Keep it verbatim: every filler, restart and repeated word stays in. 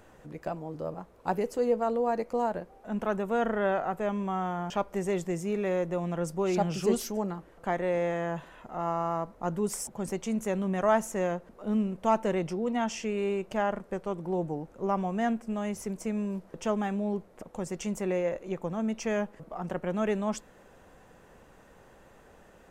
Republica Moldova. Aveți o evaluare clară? Într-adevăr, avem șaptezeci de zile de un război injust care a adus consecințe numeroase în toată regiunea și chiar pe tot globul. La moment, noi simțim cel mai mult consecințele economice. Antreprenorii noștri